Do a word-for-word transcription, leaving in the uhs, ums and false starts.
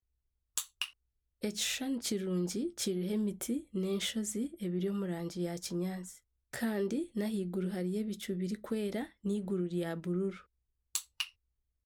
Ekishushani kirungi kiriho emiti n'enshozi ebiri omu rangi ya kinyaatsi kandi n'ahaiguru hariyo ebicu birikwera n'iguru lya bururu.